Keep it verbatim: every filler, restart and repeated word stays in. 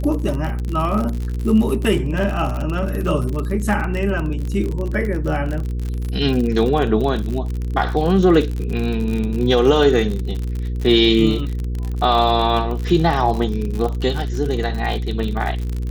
Quốc chẳng hạn, nó cứ mỗi tỉnh nó ở nó lại đổi một khách sạn, nên là mình chịu không tách được đoàn đâu. Ừ, đúng rồi, đúng rồi, đúng rồi. Bạn cũng du lịch um, nhiều nơi rồi nhỉ? Thì ừ. uh, khi nào mình lập kế hoạch du lịch dài ngày thì mình phải